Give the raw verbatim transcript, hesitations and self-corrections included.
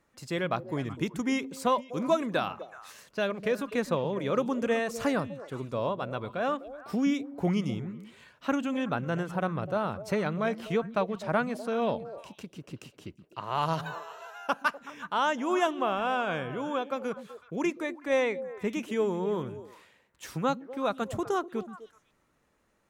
디제이를 맡고 있는 비투비 서은광입니다. 자, 그럼 계속해서 우리 여러분들의 사연 조금 더 만나볼까요? 구이공이 님, 하루 종일 만나는 사람마다 제 양말 귀엽다고 자랑했어요. 킥킥킥킥킥. 아, 아, 요 양말, 요 약간 그 오리꾀꾀 되게 귀여운 중학교, 약간 초등학교